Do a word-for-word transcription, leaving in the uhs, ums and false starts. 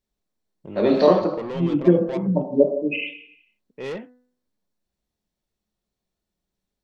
ان طب انت رحت كلهم يضربوا في واحد. ما جربتش؟ ايه؟